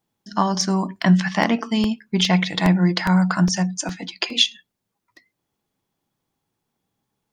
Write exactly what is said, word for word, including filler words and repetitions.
also emphatically rejected ivory tower concepts of education.